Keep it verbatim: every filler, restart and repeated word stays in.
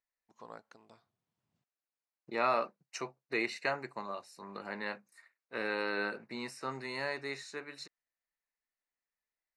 bu konu hakkında? Ya çok değişken bir konu aslında. Hani e, bir insanın dünyayı değiştirebileceği